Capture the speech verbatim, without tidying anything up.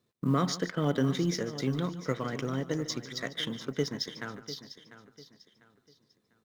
MasterCard and Visa do not provide liability protection for business accounts.